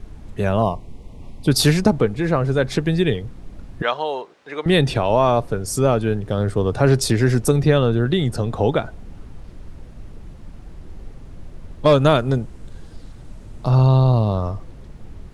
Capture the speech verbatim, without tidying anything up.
扁了，就其实它本质上是在吃冰激凌，然后这个面条啊、粉丝啊，就是你刚才说的，它是其实是增添了就是另一层口感。哦，那那啊。